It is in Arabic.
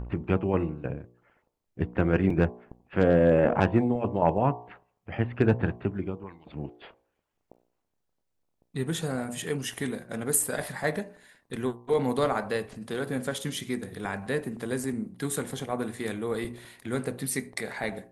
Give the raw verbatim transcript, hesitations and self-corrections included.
تكتب جدول آه، التمارين ده. فعايزين نقعد مع بعض بحيث كده ترتب لي جدول مظبوط. يا باشا مفيش اي مشكله، انا بس اخر حاجه اللي هو موضوع العدات. انت دلوقتي ما ينفعش تمشي كده، العدات انت لازم توصل للفشل العضلي فيها، اللي هو ايه، اللي هو انت بتمسك حاجه